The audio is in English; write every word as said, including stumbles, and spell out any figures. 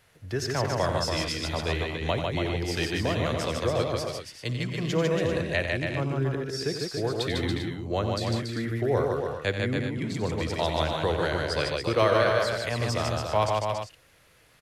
Discount pharmacies and how they might be able to save you money on some drugs, and you can join in at eight hundred, six four two, one two three four. Have you used one of these online programs like GoodRx, Amazon, Cost?